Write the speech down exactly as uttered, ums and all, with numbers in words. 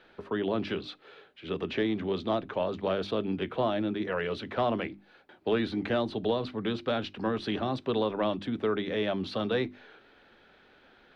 free lunches. She said the change was not caused by a sudden decline in the area's economy. Police in Council Bluffs were dispatched to Mercy Hospital at around two thirty a m Sunday.